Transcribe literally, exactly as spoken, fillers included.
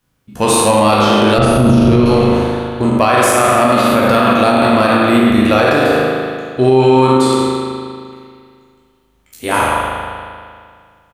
Posttraumatische Belastungsstörung, und beides haben mich verdammt lange in meinem Leben begleitet und ja,